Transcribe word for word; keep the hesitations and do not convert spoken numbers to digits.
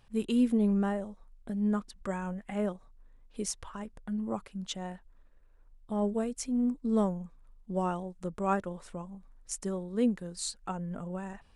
The evening mail and nut brown ale, his pipe and rocking chair, are waiting long while the bridal throng still lingers unaware.